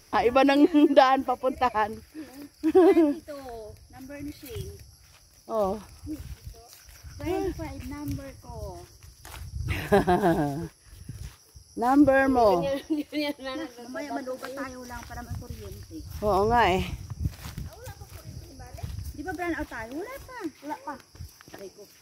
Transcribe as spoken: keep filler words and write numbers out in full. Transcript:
Ah, iba ng daan papuntahan. Ito, number ni Shane. Oh. twenty-five number ko. Number mo. Mamaya malubat tayo lang para mag-kuryente. Oo nga eh. Ah, wala pa kuryente balik? Di ba brand out tayo? Wala pa. Wala pa. Aray ko.